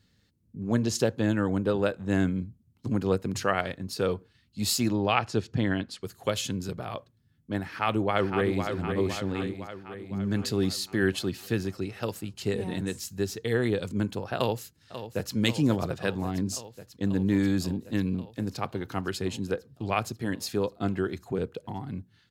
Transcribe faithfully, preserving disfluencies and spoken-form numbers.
when to step in or when to let them when to let them try. And so you see lots of parents with questions about, man, how do I how raise do I an emotionally, raise, raise, mentally, spiritually, physically healthy kid? Yes. And it's this area of mental health that's making a lot of headlines in the news and in, in the topic of conversations that lots of parents feel under-equipped on.